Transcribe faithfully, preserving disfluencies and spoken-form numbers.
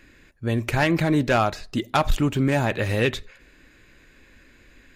Wenn kein Kandidat die absolute Mehrheit erhält,